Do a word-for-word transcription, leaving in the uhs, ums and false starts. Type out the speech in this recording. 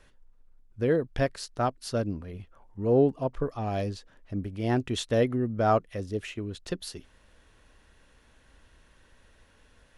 There Peck stopped suddenly, rolled up her eyes, and began to stagger about as if she was tipsy.